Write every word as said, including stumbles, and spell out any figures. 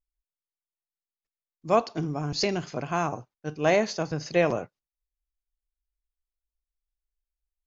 Wat in waansinnich ferhaal, it lêst as in thriller.